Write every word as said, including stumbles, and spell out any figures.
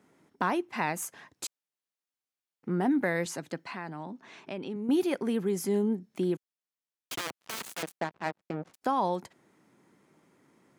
bypass members of the panel and immediately resume the process that has been stalled